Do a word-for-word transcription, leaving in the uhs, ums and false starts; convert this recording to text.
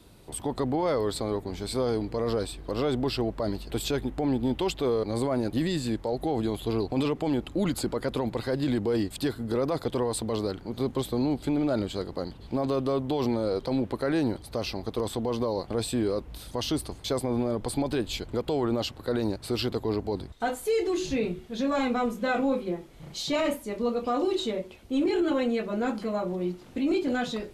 Сколько бываю у Александра Яковлевича, я всегда ему поражаюсь. Поражаюсь больше его памяти. То есть человек помнит не то, что название дивизии, полков, где он служил. Он даже помнит улицы, по которым проходили бои в тех городах, которые освобождали. Вот это просто, ну, феноменальная у человека память. Надо отдать должное тому поколению старшему, которое освобождало Россию от фашистов. Сейчас надо, наверное, посмотреть еще, готово ли наше поколение совершить такой же подвиг. От всей души желаем вам здоровья, счастья, благополучия и мирного неба над головой. Примите наши